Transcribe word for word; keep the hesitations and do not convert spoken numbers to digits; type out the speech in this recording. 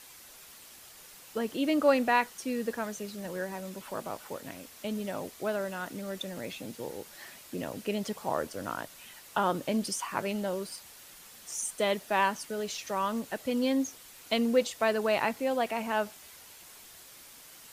like, even going back to the conversation that we were having before about Fortnite and, you know, whether or not newer generations will, you know, get into cards or not. Um, and just having those steadfast, really strong opinions, in which, by the way, I feel like I have